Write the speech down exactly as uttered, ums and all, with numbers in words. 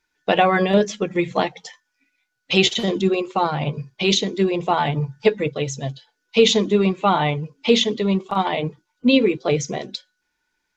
but our notes would reflect patient doing fine, patient doing fine, hip replacement, patient doing fine, patient doing fine, knee replacement.